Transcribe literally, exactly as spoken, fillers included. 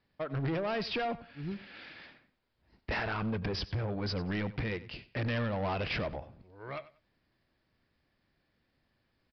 Starting to realize, Joe, mm-hmm. that omnibus bill was a real pig, and they're in a lot of trouble.